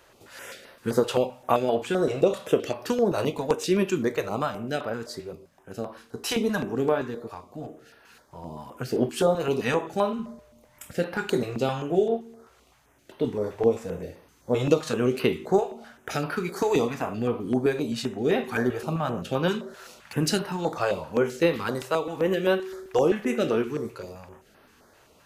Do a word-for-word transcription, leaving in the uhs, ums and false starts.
그래서 저 아마 옵션은 인덕스트리얼 밥통은 아닐 거고 짐이 좀 몇 개 남아 있나 봐요 지금. 그래서 티비는 물어봐야 될 것 같고, 어 그래서 옵션은 그래도 에어컨, 세탁기, 냉장고, 또 뭐야 뭐가 있어야 돼? 어 인덕션 이렇게 있고, 방 크기 크고 여기서 안 멀고 오백에 이십오에 관리비 삼만 원. 저는 괜찮다고 봐요. 월세 많이 싸고, 왜냐면 넓이가 넓으니까요.